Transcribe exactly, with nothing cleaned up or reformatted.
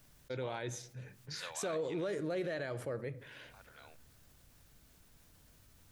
So do I. So, so uh, lay, lay that out for me. I don't know.